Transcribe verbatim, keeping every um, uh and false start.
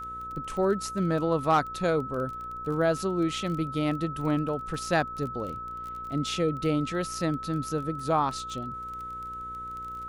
but towards the middle of October, the resolution began to dwindle perceptibly and showed dangerous symptoms of exhaustion.